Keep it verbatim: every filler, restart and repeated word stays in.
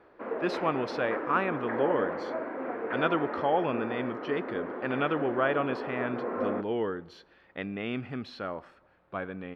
This one will say, I am the Lord's. Another will call on the name of Jacob, and another will write on his hand, the Lord's, and name himself by the name